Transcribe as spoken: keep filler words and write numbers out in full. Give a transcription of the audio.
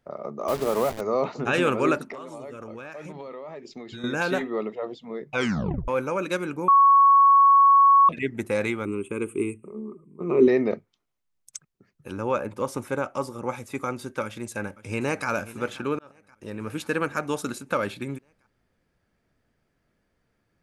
آه، ده اصغر واحد اه. ايوه انا بقول لك بتتكلم على اصغر أك- واحد. اكبر واحد اسمه لا لا، تشيبي ولا مش عارف اسمه ايه. ايوه هو اللي هو اللي جاب الجول، ريب تقريبا أنا مش عارف ايه. آه، ما علينا. اللي هو انتوا اصلا فرق اصغر واحد فيكم عنده ستة وعشرين سنه هناك على في برشلونه، يعني ما فيش تقريبا حد وصل ل ستة وعشرين دي.